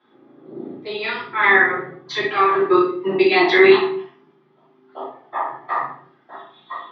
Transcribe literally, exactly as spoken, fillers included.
The young Hiram took out a book and began to read.